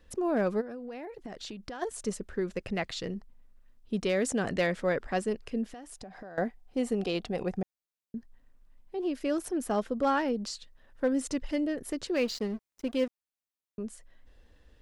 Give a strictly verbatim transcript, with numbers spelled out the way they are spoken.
is moreover aware that she does disapprove the connection. He dares not therefore at present confess to her his engagement with Marianne, and he feels himself obliged, from his dependent situation, to give names.